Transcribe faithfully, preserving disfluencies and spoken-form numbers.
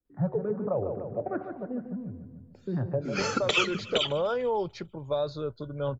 recomendo para outro. Como é que você também assim? Você recebe um bagulho de tamanho ou tipo vaso é tudo mesmo